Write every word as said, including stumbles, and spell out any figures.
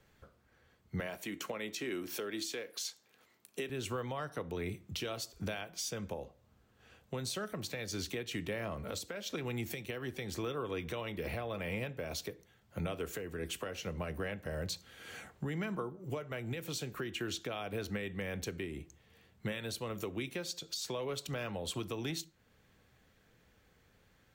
Matthew twenty-two thirty-six. It is remarkably just that simple. When circumstances get you down, especially when you think everything's literally going to hell in a handbasket, another favorite expression of my grandparents, remember what magnificent creatures God has made man to be. Man is one of the weakest, slowest mammals with the least